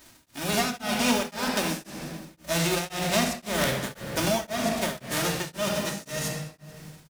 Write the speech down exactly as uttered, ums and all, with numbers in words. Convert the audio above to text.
And we have an idea what happens as you add S character. The more S character, let's just note that it says